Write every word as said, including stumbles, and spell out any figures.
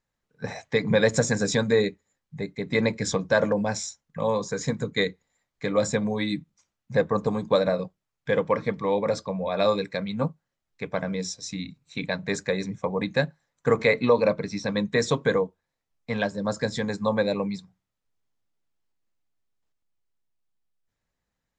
te- me da esta sensación de, de que tiene que soltarlo más, ¿no? O sea, siento que, que lo hace muy, de pronto muy cuadrado. Pero, por ejemplo, obras como Al lado del camino, que para mí es así gigantesca y es mi favorita, creo que logra precisamente eso, pero en las demás canciones no me da lo mismo.